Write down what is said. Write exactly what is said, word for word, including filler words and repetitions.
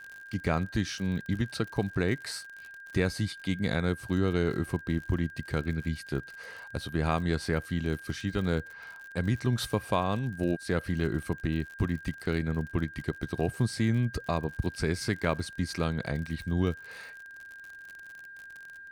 gigantischen Ibiza-Komplex, der sich gegen eine frühere ÖVP-Politikerin richtet. Also wir haben ja sehr viele verschiedene Ermittlungsverfahren, wo sehr viele ÖVP-Politikerinnen und Politiker betroffen sind, aber Prozesse gab es bislang eigentlich nur